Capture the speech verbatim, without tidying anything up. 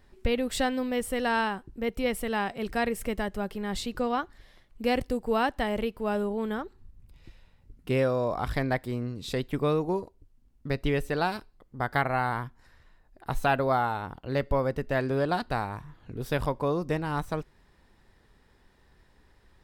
Peruk sandun bezala, beti bezala elkarrizketatuakin hasikoa, gertukua eta herrikua duguna. Geo agendakin seituko dugu, beti bezala, bakarra azaroa lepo beteta heldu dela eta luze joko du dena azalt.